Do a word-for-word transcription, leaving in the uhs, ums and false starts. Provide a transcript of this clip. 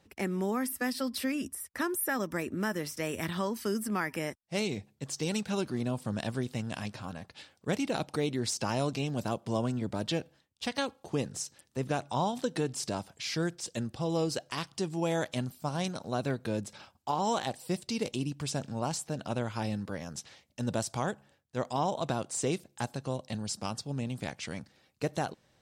and more special treats. Come celebrate Mother's Day at Whole Foods Market. Hey, it's Danny Pellegrino from Everything Iconic. Ready to upgrade your style game without blowing your budget? Check out Quince. They've got all the good stuff, shirts and polos, activewear, and fine leather goods, all at fifty to eighty percent less than other high-end brands. And the best part? They're all about safe, ethical, and responsible manufacturing. Get that